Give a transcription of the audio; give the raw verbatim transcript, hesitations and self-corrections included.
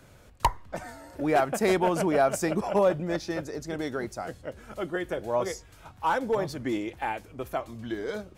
We have tables, we have single admissions. It's going to be a great time. A great time. We're all okay. I'm going to be at the Fontainebleau